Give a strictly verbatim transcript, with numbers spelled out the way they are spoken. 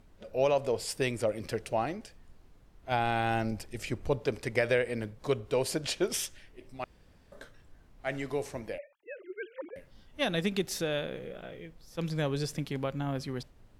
All of those things are intertwined. And if you put them together in a good dosages, it might work. And you go from there. Yeah, and I think it's uh, something that I was just thinking about now as you were